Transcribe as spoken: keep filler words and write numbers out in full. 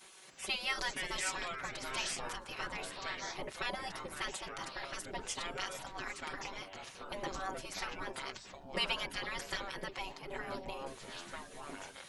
She yielded to the sharp protestations of the others, however, and finally consented that her husband should invest a large part of it in the bonds he so wanted, leaving a generous sum in the bank in her own name.